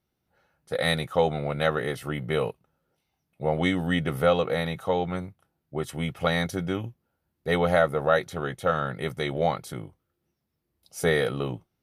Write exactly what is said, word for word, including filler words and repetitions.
to Annie Coleman whenever it's rebuilt. When we redevelop Annie Coleman, which we plan to do, they will have the right to return if they want to, said Lou.